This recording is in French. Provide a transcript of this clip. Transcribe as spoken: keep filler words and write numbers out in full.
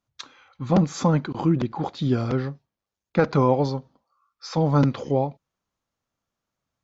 vingt-cinq rue des Courtillages, quatorze, cent vingt-trois,